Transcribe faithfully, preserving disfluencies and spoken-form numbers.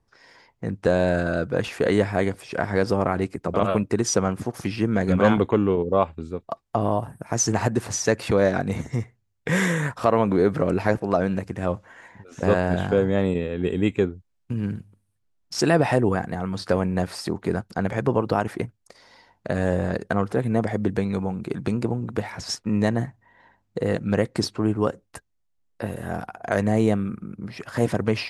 انت بقاش في اي حاجه، مفيش اي حاجه ظاهره عليك. طب انا اه، كنت لسه منفوخ في الجيم يا النمب جماعه. كله راح بالظبط. اه، حاسس ان حد فساك شويه يعني. خرمك بابره ولا حاجه، طلع منك الهوا. ف بالظبط، مش فاهم يعني ليه, ليه كده. مم. بس لعبه حلوه يعني على المستوى النفسي وكده. انا بحب برضو، عارف ايه؟ آه انا قلت لك ان انا بحب البينج بونج. البينج بونج بيحسس ان انا آه مركز طول الوقت. آه عناية م- مش خايف ارمش.